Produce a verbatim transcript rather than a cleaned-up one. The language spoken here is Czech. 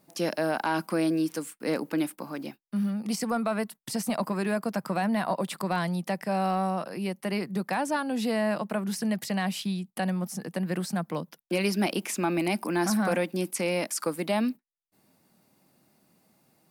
a kojení, to je úplně v pohodě. Když se budeme bavit přesně o covidu jako takovém, ne o očkování, tak je tedy dokázáno, že opravdu se nepřenáší ta nemoc, ten virus na plod? Měli jsme x maminek u nás Aha. v porodnici s covidem.